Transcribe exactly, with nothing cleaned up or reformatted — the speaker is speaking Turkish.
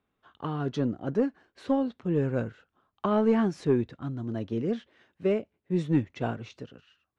Ağacın adı sol pleureur, ağlayan söğüt anlamına gelir ve hüznü çağrıştırır.